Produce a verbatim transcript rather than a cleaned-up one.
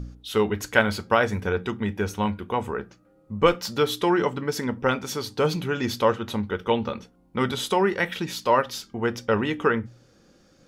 So it's kind of surprising that it took me this long to cover it. But the story of the missing apprentices doesn't really start with some cut content. No, the story actually starts with a reoccurring